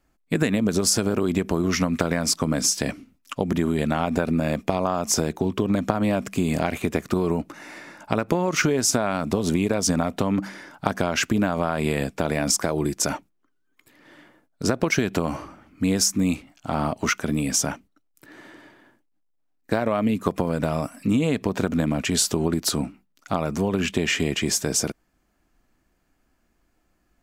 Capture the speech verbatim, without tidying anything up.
Jeden Nemec zo severu ide po južnom talianskom meste. Obdivuje nádherné paláce, kultúrne pamiatky, architektúru, ale pohoršuje sa dosť výrazne na tom, aká špinavá je talianská ulica. Započuje to miestny a uškrnie sa. Caro amico povedal, nie je potrebné mať čistú ulicu, ale dôležitejšie je čisté srdce.